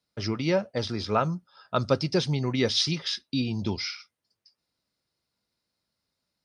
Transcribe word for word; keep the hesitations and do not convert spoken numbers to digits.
La majoria és l'Islam, amb petites minories sikhs i hindús.